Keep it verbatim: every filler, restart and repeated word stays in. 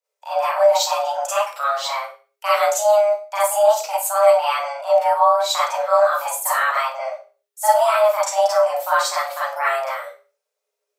in der unbeständigen Tech-Branche garantieren, dass sie nicht gezwungen werden, im Büro statt im Homeoffice zu arbeiten, sowie eine Vertretung im Vorstand von Grindr.